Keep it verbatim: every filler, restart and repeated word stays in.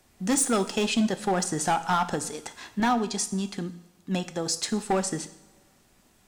This location, the forces are opposite. Now we just need to make those two forces